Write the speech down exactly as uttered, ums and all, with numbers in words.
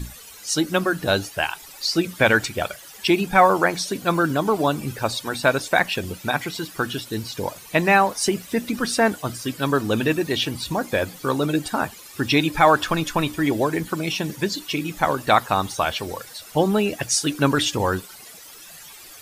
Sleep Number does that. Sleep better together. J D Power ranks Sleep Number number one in customer satisfaction with mattresses purchased in-store. And now, save fifty percent on Sleep Number Limited Edition Smart Bed for a limited time. For J D Power twenty twenty-three award information, visit j d power dot com slash awards. Only at Sleep Number stores.